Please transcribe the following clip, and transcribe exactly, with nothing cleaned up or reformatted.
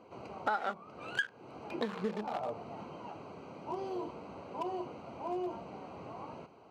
Uh-oh. Oh.